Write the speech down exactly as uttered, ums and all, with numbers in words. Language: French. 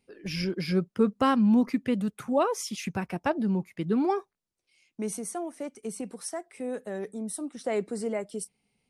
je je peux pas m'occuper de toi si je suis pas capable de m'occuper de moi. Mais c'est ça en fait, et c'est pour ça que euh, il me semble que je t'avais posé la question